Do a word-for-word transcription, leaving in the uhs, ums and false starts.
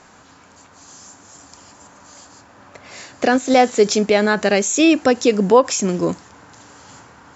трансляция чемпионата россии по кикбоксингу